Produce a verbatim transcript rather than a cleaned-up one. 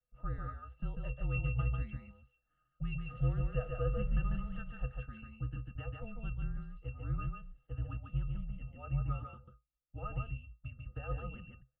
prayer still echoing in my dreams, we explored that buzzing Middle Eastern country with its natural wonders and ruins, and then went camping in Wadi Rum. Wadi means valley in